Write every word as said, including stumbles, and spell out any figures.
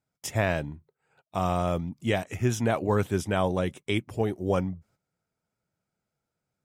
ten. Um, yeah, his net worth is now like eight point one